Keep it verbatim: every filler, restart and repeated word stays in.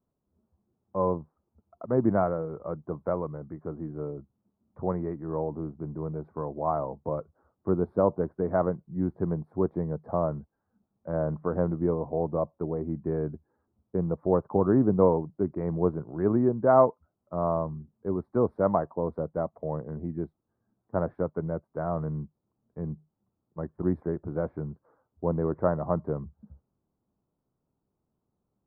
of maybe not a, a development because he's a twenty-eight-year-old who's been doing this for a while, but for the Celtics, they haven't used him in switching a ton, and for him to be able to hold up the way he did in the fourth quarter, even though the game wasn't really in doubt, um, it was still semi-close at that point, and he just kind of shut the Nets down in, in like three straight possessions when they were trying to hunt him.